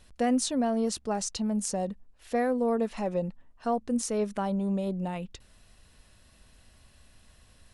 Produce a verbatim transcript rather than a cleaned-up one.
Then Sir Melias blessed him and said, Fair Lord of Heaven, help and save thy new-made knight.